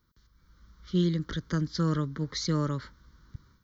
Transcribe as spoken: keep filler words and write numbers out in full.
фильм про танцоров буксеров